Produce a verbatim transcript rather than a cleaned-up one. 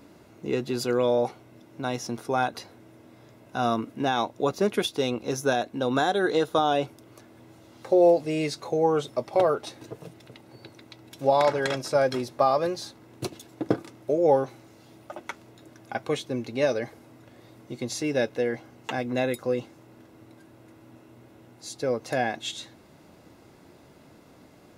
The edges are all nice and flat. Um, now, what's interesting is that no matter if I pull these cores apart while they're inside these bobbins, or I push them together, you can see that they're magnetically still attached.